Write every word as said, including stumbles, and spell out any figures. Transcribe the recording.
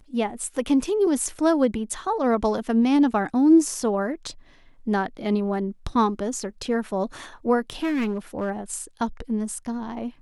Yes, the continuous flow would be tolerable if a man of our own sort, not anyone pompous or tearful, were caring for us up in the sky.